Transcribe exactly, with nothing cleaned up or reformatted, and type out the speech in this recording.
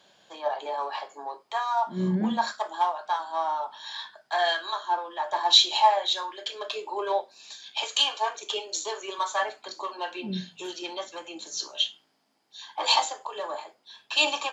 داير عليها واحد المده ولا خطبها وعطاها مهر ولا عطاها شي حاجه ولا كما كيقولوا، حيت كاين فهمتي كاين بزاف ديال المصاريف كتكون ما بين جوج ديال الناس بادين في الزواج على حسب كل واحد. كاين اللي